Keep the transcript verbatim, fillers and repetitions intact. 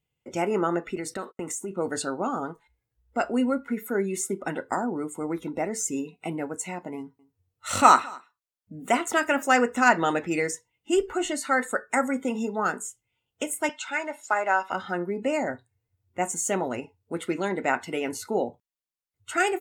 Daddy and Mama Peters don't think sleepovers are wrong, but we would prefer you sleep under our roof where we can better see and know what's happening. Ha! That's not going to fly with Todd, Mama Peters. He pushes hard for everything he wants. It's like trying to fight off a hungry bear. That's a simile, which we learned about today in school. Trying to